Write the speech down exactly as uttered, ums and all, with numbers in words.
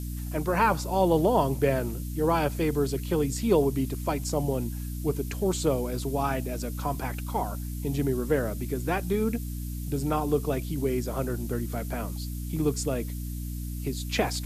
and perhaps all along, Ben, Uriah Faber's Achilles heel would be to fight someone with a torso as wide as a compact car in Jimmy Rivera, because that dude does not look like he weighs one hundred thirty-five pounds. He looks like his chest